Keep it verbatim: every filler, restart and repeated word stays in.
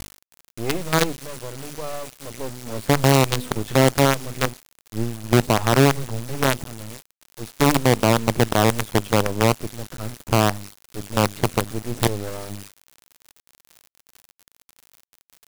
यही भाई इतना गर्मी का मतलब मौसम है, मैं सोच रहा था मतलब जो पहाड़ों में घूमने गया था मैं, उसके ही मैं बारे मतलब बारे में सोच रहा था। वहाँ कितना ठंड था, कितना अच्छी प्रकृति थे वहाँ।